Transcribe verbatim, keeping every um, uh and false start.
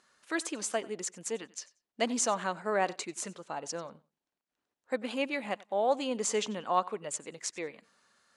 First he was slightly disconcerted. Then he saw how her attitude simplified his own. Her behavior had all the indecision and awkwardness of inexperience.